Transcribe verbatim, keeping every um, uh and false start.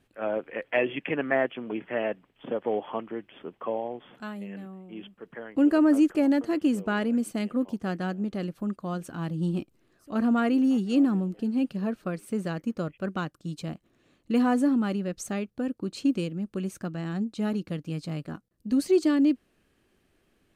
Uh, as you can imagine, we've had several hundreds of calls. I know. He's preparing. उनका मजीद कहना था कि इस बारे में सैकड़ों की तादाद में टेलीफोन कॉल्स आ रही हैं और हमारे लिए ये नामुमकिन है कि हर फर्द से ज़ाती तौर पर बात की जाए। लिहाजा हमारी वेबसाइट पर कुछ ही देर में पुलिस का बयान जारी कर दिया जाएगा। दूसरी जानिब